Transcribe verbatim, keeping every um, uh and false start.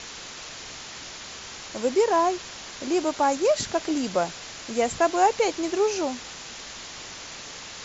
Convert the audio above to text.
Выбирай. Либо поешь как-либо, я с тобой опять не дружу.